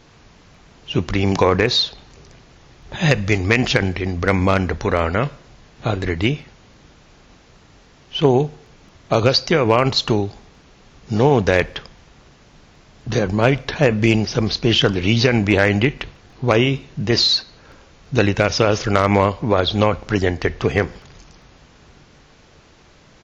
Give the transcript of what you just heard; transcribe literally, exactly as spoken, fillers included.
Supreme Goddess, had been mentioned in Brahmanda Purana already. So, Agastya wants to know that there might have been some special reason behind it, why this Lalita Sahasranama was not presented to him.